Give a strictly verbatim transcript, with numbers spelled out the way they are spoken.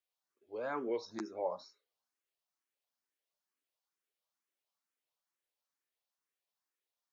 Where was his horse?